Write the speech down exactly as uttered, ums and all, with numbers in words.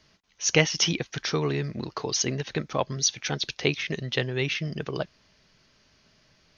Scarcity of petroleum will cause significant problems for transportation and generation of electricity.